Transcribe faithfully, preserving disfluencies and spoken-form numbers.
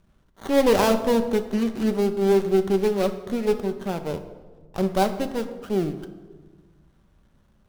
Clearly I thought that these evildoers were giving us too little trouble, and thus it was proved.